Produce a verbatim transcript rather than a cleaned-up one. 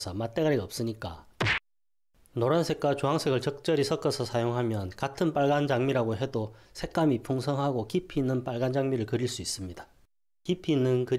맛대가리가 없으니까. 노란색과 주황색을 적절히 섞어서 사용하면 같은 빨간 장미라고 해도 색감이 풍성하고 깊이 있는 빨간 장미를 그릴 수 있습니다. 깊이 있는 그